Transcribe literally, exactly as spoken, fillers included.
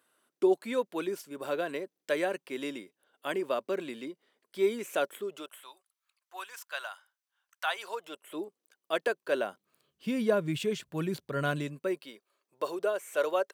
Tokyo police विभागाने तयार केलेली आणि वापरलेली केईसात्सु जुत्सू पोलीस कला, ताईहो जुत्सू अटक कला ही या विशेष पोलीस प्रणालींपैकी बहुधा सर्वात